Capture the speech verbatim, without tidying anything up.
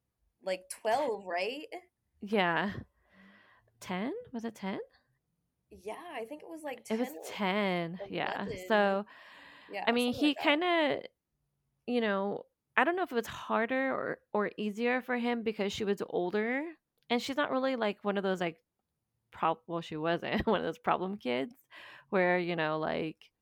like twelve, right? Yeah. ten? Was it ten? Yeah, I think it was like ten. It was ten. Yeah. So, yeah, I mean, he like kind of, you know, I don't know if it was harder or, or easier for him because she was older and she's not really like one of those like, prob- well, she wasn't one of those problem kids where, you know, like